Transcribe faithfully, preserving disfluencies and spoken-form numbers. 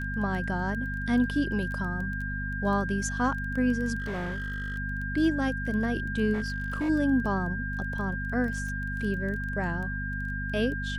my God, and keep me calm while these hot breezes blow. Be like the night dew's cooling balm upon earth's fevered brow. H